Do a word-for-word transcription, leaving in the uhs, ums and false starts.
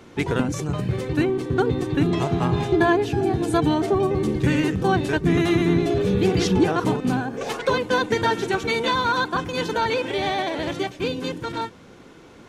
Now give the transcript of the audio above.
Прекрасно ты, только ты, ага. Даришь мне заботу, ты, только ты, веришь мне охотно. Только ты так ждешь меня, так не ждали прежде, и никто так.